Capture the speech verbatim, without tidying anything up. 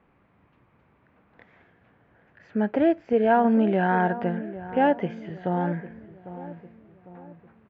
смотреть сериал миллиарды пятый сезон